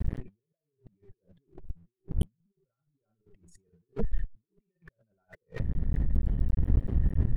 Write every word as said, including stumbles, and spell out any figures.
சேர்ந்து